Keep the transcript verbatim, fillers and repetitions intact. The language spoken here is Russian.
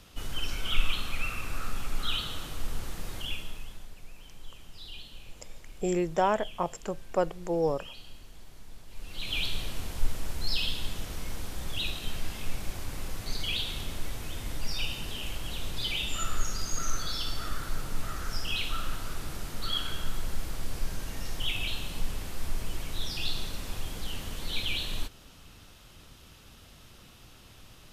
ильдар автоподбор.